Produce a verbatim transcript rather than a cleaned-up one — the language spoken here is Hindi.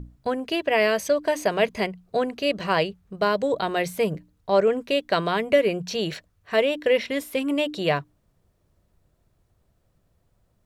उनके प्रयासों का समर्थन उनके भाई बाबू अमर सिंह और उनके कमांडर इन चीफ़ हरे कृष्ण सिंह ने किया।